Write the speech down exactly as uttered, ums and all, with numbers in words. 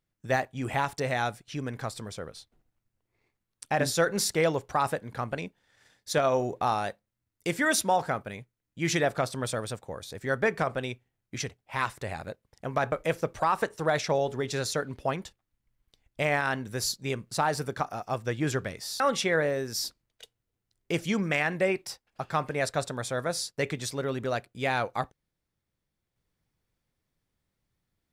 that you have to have human customer service at a certain scale of profit and company. So uh, if you're a small company, you should have customer service, of course. If you're a big company, you should have to have it. And by, if the profit threshold reaches a certain point and this, the size of the, of the user base, the challenge here is if you mandate a company has customer service, they could just literally be like, yeah, our